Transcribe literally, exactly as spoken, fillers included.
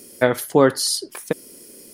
airforce